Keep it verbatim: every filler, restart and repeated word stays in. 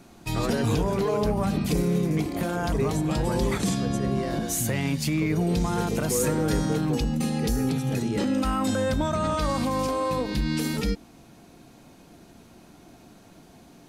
Rolou a química do amor, senti uma atração. Não demorou.